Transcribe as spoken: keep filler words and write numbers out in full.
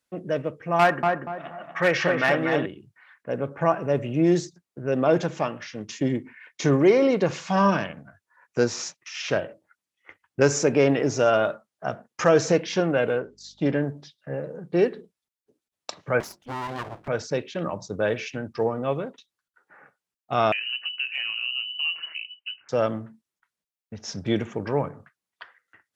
they've applied pressure manually. They've applied, they've used the motor function to, to really define this shape. This again is a, a pro-section that a student uh, did. Pro, pro-section, observation and drawing of it. Uh, it's, um, it's a beautiful drawing.